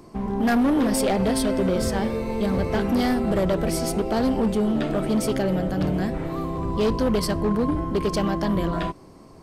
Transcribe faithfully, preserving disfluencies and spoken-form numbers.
Namun masih ada suatu desa yang letaknya berada persis di paling ujung Provinsi Kalimantan Tengah, yaitu Desa Kubung di Kecamatan Delang.